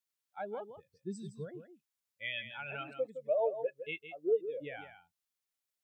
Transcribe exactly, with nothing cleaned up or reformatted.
I love, I love this. this. This is this great. great. And, and I don't know. I think it's well written. It, it, I really do. Yeah. yeah.